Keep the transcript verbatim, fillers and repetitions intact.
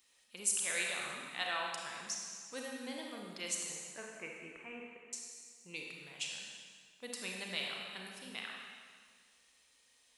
It is carried on at all times with a minimum distance of fifty paces, Newton measure, between the male and the female.